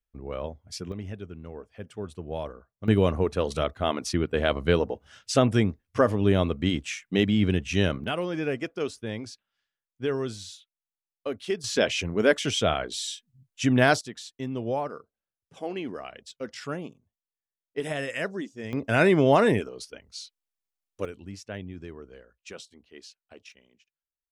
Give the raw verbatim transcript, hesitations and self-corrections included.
Well, I said, let me head to the north, head towards the water. Let me go on hotels dot com and see what they have available. Something preferably on the beach, maybe even a gym. Not only did I get those things, there was a kids session with exercise, gymnastics in the water, pony rides, a train. It had everything, and I didn't even want any of those things. But at least I knew they were there, just in case I changed.